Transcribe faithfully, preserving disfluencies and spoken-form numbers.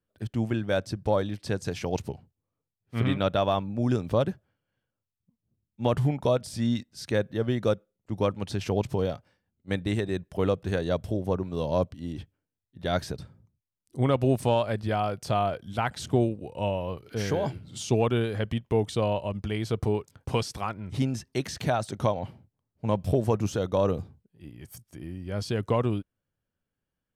du vil være tilbøjelig til at tage shorts på. Fordi mm-hmm. når der var muligheden for det, måtte hun godt sige, skat, jeg ved godt, du godt må tage shorts på her, men det her det er et bryllup, det her. Jeg har brug for, at du møder op i et jakkesæt. Hun har brug for, at jeg tager laksko og øh, sure. sorte habitbukser og en blazer på på stranden. Hendes ekskæreste kommer. Hun har brug for, at du ser godt ud. Jeg ser godt ud.